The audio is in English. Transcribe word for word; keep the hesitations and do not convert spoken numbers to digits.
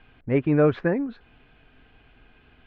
making those things?